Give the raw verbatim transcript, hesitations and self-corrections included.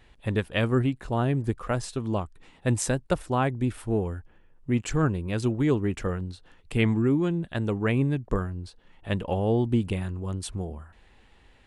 and if ever he climbed the crest of luck, and set the flag before, returning as a wheel returns, came ruin and the rain that burns, and all began once more.